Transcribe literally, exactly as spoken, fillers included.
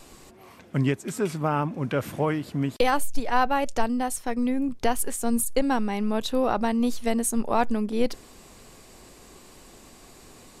Und jetzt ist es warm und da freue ich mich. Erst die Arbeit, dann das Vergnügen, das ist sonst immer mein Motto, aber nicht, wenn es um Ordnung geht.